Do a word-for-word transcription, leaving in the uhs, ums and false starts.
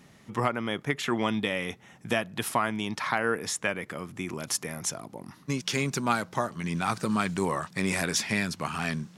brought him a picture one day that defined the entire aesthetic of the Let's Dance album. He came to my apartment, he knocked on my door, and he had his hands behind